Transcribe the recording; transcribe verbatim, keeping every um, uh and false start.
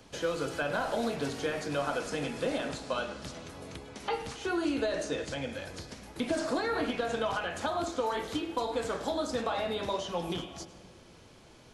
Shows us that not only does Jackson know how to sing and dance, but actually that's it, sing and dance. Because clearly he doesn't know how to tell a story, keep focus, or pull us in by any emotional means.